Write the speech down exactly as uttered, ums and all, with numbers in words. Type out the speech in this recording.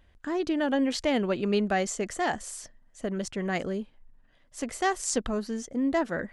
"I do not understand what you mean by success," said Mister Knightley. "Success supposes endeavor.